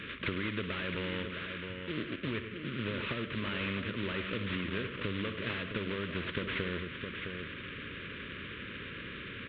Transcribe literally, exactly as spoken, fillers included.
to read the Bible with the heart, mind, life of Jesus, to look at the words of Scripture